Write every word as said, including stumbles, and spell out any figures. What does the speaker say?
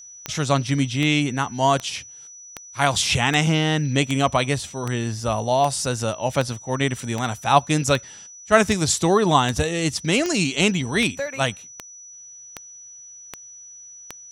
pressures on Jimmy G, not much. Kyle Shanahan making up, I guess, for his uh, loss as an offensive coordinator for the Atlanta Falcons. Like, I'm trying to think of the storylines. It's mainly Andy Reid. thirty Like,